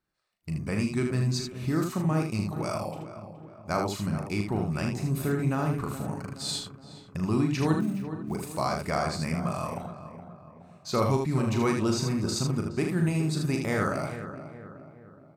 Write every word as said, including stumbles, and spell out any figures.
In Benny Goodman's Hear From My Inkwell. That was from an April nineteen thirty-nine performance. And Louis Jordan with Five Guys Named Mo. So I hope you enjoyed listening to some of the bigger names of the era.